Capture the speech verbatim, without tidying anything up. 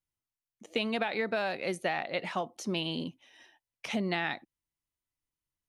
thing about your book is that it helped me connect